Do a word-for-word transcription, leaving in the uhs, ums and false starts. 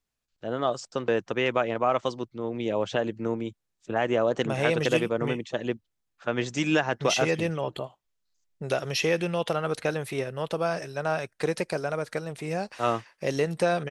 لان انا اصلا بالطبيعي بقى يعني بعرف اظبط نومي او اشقلب نومي في العادي. اوقات ما هي الامتحانات مش وكده دي بيبقى نومي م- متشقلب، فمش دي اللي مش هي دي هتوقفني. النقطة. ده مش هي دي النقطة اللي أنا بتكلم فيها. النقطة بقى اللي أنا الكريتيكال اللي أنا بتكلم فيها، اه. اللي أنت